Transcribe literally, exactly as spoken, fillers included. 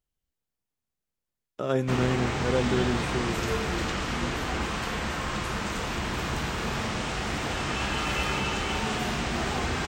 Aynen aynen. Herhalde öyle bir şey olur.